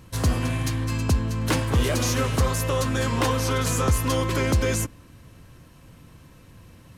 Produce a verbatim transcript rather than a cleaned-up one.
Якщо просто не можеш заснути десь